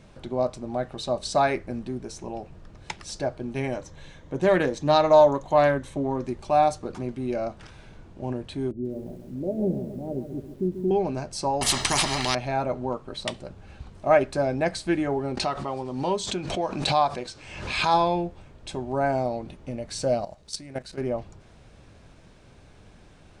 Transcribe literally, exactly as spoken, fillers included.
to go out to the Microsoft site and do this little step and dance. But there it is. Not at all required for the class, but maybe uh, one or two of you are like, man, that is too cool, and that solves a problem I had at work or something. All right, uh, next video we're going to talk about one of the most important topics, how to round in Excel. See you next video.